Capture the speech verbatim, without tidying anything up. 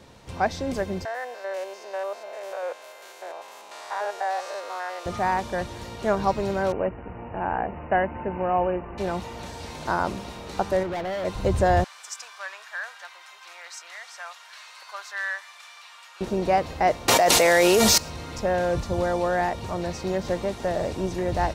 Questions or concerns, or you know, how to best the track, or you know, helping them out with uh, starts, because we're always you know um, up there together. It, it's a it's a steep learning curve jumping from junior to senior. So the closer you can get at at their age to to where we're at on the senior circuit, the easier that